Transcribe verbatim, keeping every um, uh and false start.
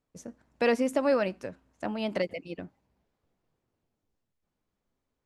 Eso. Pero sí está muy bonito, está muy entretenido.